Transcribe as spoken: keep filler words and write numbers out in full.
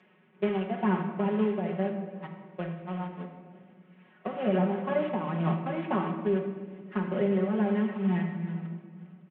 ยังไงก็ตามวาดรูปไว้ก็หลายคนชอบวาดรูปโอเคเรามาข้อที่สองดีกว่าข้อที่สองคือถามตัวเองเลยว่าเรานั่งทำงานทำไม